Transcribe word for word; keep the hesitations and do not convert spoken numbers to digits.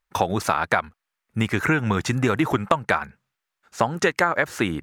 ของอุตสาหกรรมนี่คือเครื่องมือชิ้นเดียวที่คุณต้องการ สองเจ็ดเก้า เอฟ โฟร์